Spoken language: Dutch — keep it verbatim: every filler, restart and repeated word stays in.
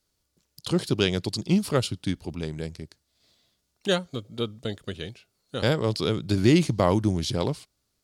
terug te brengen tot een infrastructuurprobleem, denk ik. Ja, dat, dat ben ik met je eens. Ja. Hè, want uh, de wegenbouw doen we zelf.